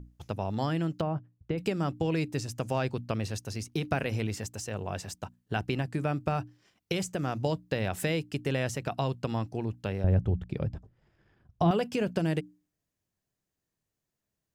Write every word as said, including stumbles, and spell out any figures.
johtavaa mainontaa, tekemään poliittisesta vaikuttamisesta, siis epärehellisestä sellaisesta, läpinäkyvämpää, estämään botteja ja feikkitilejä sekä auttamaan kuluttajia ja tutkijoita. Allekirjoittaneiden